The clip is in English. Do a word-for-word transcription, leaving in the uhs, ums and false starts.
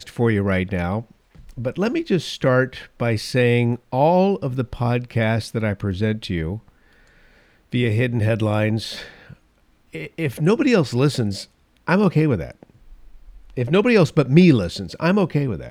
for you right now. But let me just start by saying all of the podcasts that I present to you via Hidden Headlines, if nobody else listens, I'm okay with that. If nobody else but me listens, I'm okay with that.